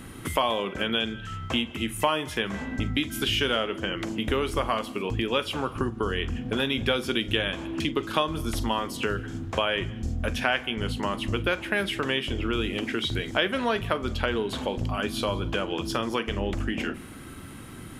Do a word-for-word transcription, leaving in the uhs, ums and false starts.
followed, and then he, he finds him, he beats the shit out of him, he goes to the hospital, he lets him recuperate, and then he does it again. He becomes this monster by attacking this monster, but that transformation is really interesting. I even like how the title is called I Saw the Devil. It sounds like an old preacher.